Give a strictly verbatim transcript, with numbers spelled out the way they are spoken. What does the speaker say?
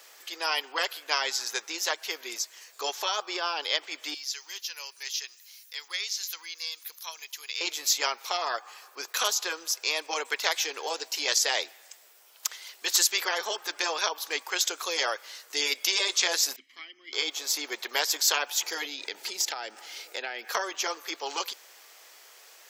fifty-nine recognizes that these activities go far beyond M P D's original mission and raises the renamed component to an agency on par with Customs and Border Protection or the T S A. Mister Speaker, I hope the bill helps make crystal clear the D H S is the primary agency for domestic cybersecurity in peacetime, and I encourage young people looking